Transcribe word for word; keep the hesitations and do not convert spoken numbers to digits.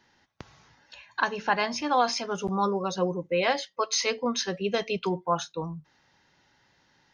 A diferència de les seves homòlogues europees, pot ser concedida a títol pòstum.